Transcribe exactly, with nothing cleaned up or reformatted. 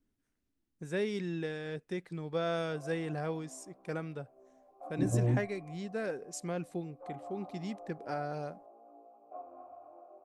زي التكنو بقى، زي الهاوس الكلام ده. فنزل مهم. حاجة جديدة اسمها الفونك. الفونك دي بتبقى